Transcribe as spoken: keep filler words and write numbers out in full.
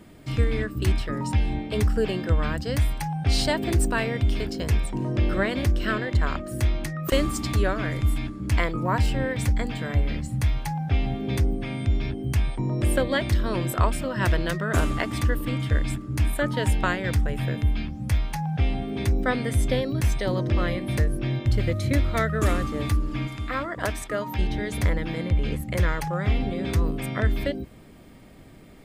Interior features, including garages, chef-inspired kitchens, granite countertops, fenced yards, and washers and dryers. Select homes also have a number of extra features, such as fireplaces. From the stainless steel appliances to the two-car garages, our upscale features and amenities in our brand new homes are fit